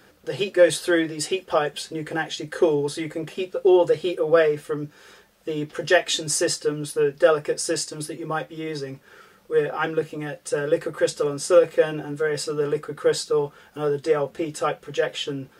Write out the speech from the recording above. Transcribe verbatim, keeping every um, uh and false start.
the heat goes through these heat pipes and you can actually cool, so you can keep the, all the heat away from the projection systems, the delicate systems that you might be using. Where I'm looking at uh, liquid crystal on silicon and various other liquid crystal and other D L P type projection